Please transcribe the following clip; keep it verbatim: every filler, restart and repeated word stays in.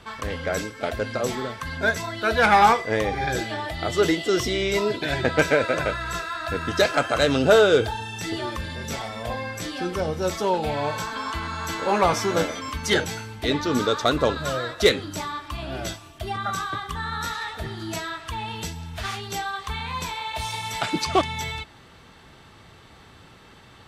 哎，敢打个招呼啦！哎，大家好！哎，我是林志新，比较甲大家问好。大家好，现在我在做我王老师的剑，原住民的传统剑。